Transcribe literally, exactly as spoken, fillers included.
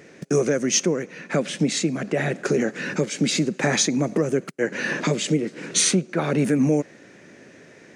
of every story. Helps me see my dad clear. Helps me see the passing of my brother clear. Helps me to seek God even more.